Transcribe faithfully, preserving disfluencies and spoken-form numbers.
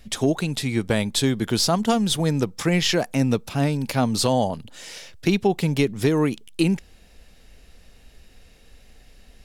talking to your bank too, because sometimes when the pressure and the pain comes on, people can get very interested